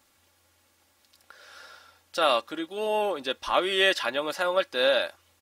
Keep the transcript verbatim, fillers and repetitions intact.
자, 그리고 이제 바위의 잔형을 사용할 때